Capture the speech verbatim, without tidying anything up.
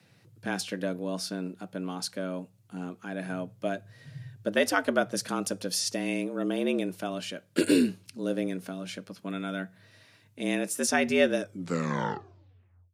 Pastor Doug Wilson up in Moscow, um, Idaho. But but they talk about this concept of staying, remaining in fellowship, living in fellowship with one another. And it's this idea that...